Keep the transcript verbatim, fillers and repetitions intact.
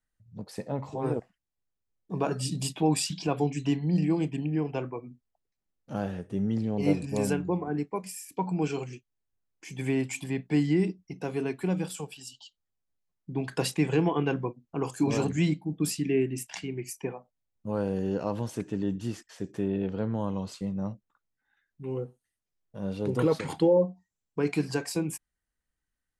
Donc c'est Ouais. incroyable. Bah, dis- dis-toi aussi qu'il a vendu des millions et des millions d'albums. Ouais, des millions Et les d'albums. albums à l'époque, c'est pas comme aujourd'hui. Tu devais, tu devais payer et tu n'avais que la version physique. Donc, tu achetais vraiment un album. Alors Ouais, qu'aujourd'hui, ils comptent aussi les, les streams, et cetera. ouais. Avant, c'était les disques, c'était vraiment à l'ancienne, hein. Ouais. Euh, Donc j'adore là, ça. pour toi, Michael Jackson,